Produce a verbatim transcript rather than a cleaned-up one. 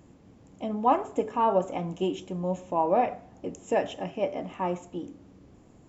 and once the car was engaged to move forward it surged ahead at high speed